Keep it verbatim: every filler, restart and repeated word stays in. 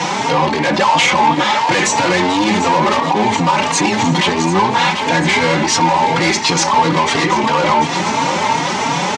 dohody na ďalšom predstavení v novom roku v marci, v březnu, takže by som mohol prísť s kolegom Filipom Tellerom.